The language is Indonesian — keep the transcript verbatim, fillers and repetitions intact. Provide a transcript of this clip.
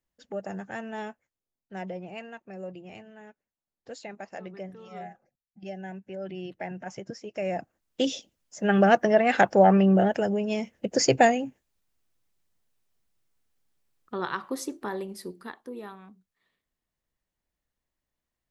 buat anak-anak. Nadanya enak, melodinya enak. Terus yang pas adegan oh, dia dia nampil di pentas itu sih kayak ih senang banget dengarnya, heartwarming banget lagunya. Itu sih paling. Kalau aku sih paling suka tuh yang